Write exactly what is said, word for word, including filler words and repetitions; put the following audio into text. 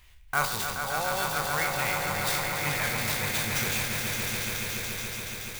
Apples of all the great names in evidence-based nutrition.